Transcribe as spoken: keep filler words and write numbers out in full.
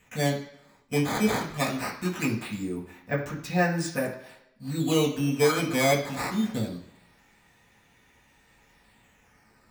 that insists upon speaking to you and pretends that you will be very glad to see him.